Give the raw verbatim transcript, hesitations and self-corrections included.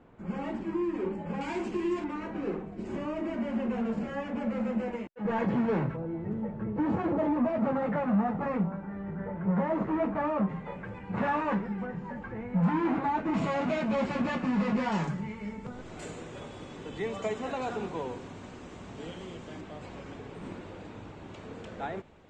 गाज के लिए गाज के लिए मात्र सौ का दो सौ डाले सौ का दो सौ डाले गाज के लिए दूसरा तरीका जमैका हाथे गाज के लिए काम चार जीन्स मात्र सौ का दो सौ का तीन सौ का। तो जीन्स कैसा लगा तुमको? टाइम